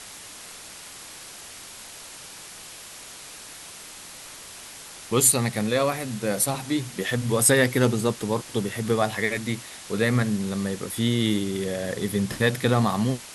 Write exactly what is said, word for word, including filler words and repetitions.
بص، انا كان ليا واحد صاحبي بيحب وسايا كده بالظبط، برضه بيحب بقى الحاجات دي. ودايما لما يبقى في ايفنتات كده معمول